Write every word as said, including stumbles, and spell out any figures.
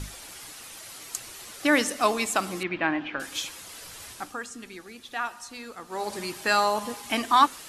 There is always something to be done in church. A person to be reached out to, a role to be filled, and often